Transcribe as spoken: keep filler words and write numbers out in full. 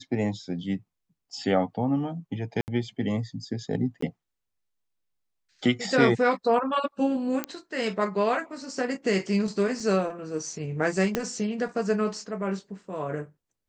experiência de ser autônoma e já teve a experiência de ser C L T. Que que Então, eu você... fui autônoma por muito tempo. Agora que eu sou C L T, tem uns dois anos, assim. Mas ainda assim, ainda fazendo outros trabalhos por fora.